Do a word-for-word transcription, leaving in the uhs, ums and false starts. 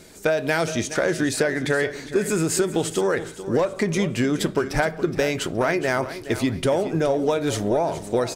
Fed, now she's Treasury Secretary. This is a simple story. What could you do to protect the banks right now if you don't know what is wrong? Of course,